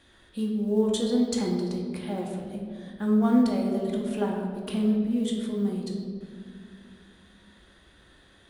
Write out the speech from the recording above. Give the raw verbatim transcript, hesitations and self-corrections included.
He watered and tended it carefully, and one day the little flower became a beautiful maiden.